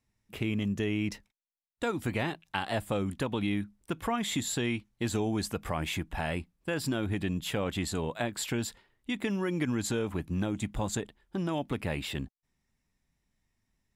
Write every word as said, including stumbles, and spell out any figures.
Keen indeed. Don't forget, at F O W, the price you see is always the price you pay. There's no hidden charges or extras. You can ring and reserve with no deposit and no obligation.